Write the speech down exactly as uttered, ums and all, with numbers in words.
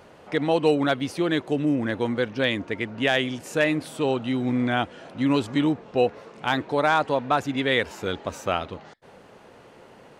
In che modo una visione comune, convergente, che dia il senso di, un, di uno sviluppo ancorato a basi diverse del passato.